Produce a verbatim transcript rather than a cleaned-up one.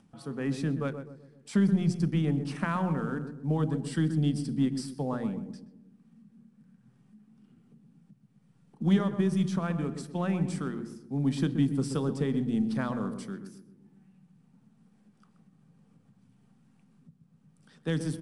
observation, but truth needs to be encountered more than truth needs to be explained. We are busy trying to explain truth when we should be facilitating the encounter of truth. There's this